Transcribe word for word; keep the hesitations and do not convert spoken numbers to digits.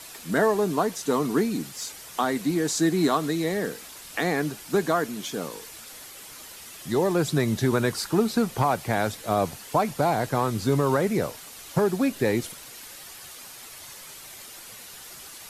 Marilyn Lightstone reads, Idea City on the Air, and The Garden Show. You're listening to an exclusive podcast of Fight Back on Zoomer Radio. Heard weekdays